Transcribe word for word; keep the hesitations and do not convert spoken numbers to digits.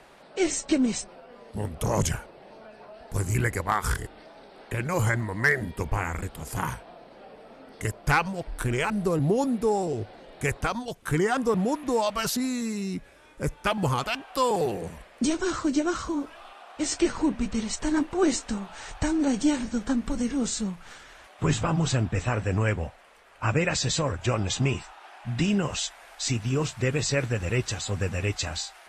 Es que me... Montoya, pues dile que baje, que no es el momento para retozar. Que estamos creando el mundo, que estamos creando el mundo, a ver si estamos atentos. Ya bajo, ya bajo. Es que Júpiter es tan apuesto, tan gallardo, tan poderoso. Pues vamos a empezar de nuevo. A ver, asesor John Smith, dinos si Dios debe ser de derechas o de derechas.